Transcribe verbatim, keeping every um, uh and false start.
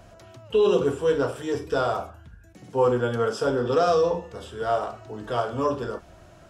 todo lo que fue la fiesta por el aniversario del Dorado, la ciudad ubicada al norte de la